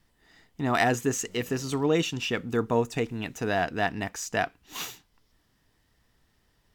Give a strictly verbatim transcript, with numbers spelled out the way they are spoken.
You know, as this, if this is a relationship, they're both taking it to that, that next step.